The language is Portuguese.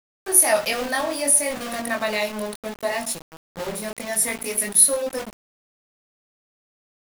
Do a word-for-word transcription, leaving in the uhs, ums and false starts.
do céu, eu não ia servir para trabalhar em mundo corporativo. Hoje eu tenho a certeza absoluta